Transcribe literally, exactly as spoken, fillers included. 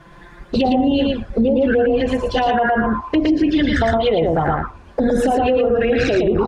یعنی یه جورایی حس کردم به چیزی که میخوام میرسم. اون سال یه روزه خیلی